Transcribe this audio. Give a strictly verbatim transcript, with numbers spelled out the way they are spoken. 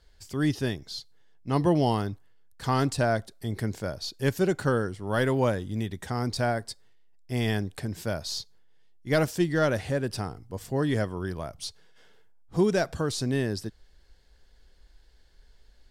Three things. Number one, contact and confess. If it occurs right away, you need to contact and confess. You got to figure out ahead of time before you have a relapse who that person is that